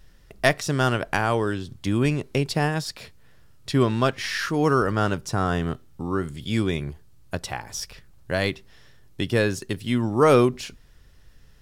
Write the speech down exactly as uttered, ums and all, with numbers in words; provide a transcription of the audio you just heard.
X amount of hours doing a task to a much shorter amount of time reviewing a task, right? Because if you wrote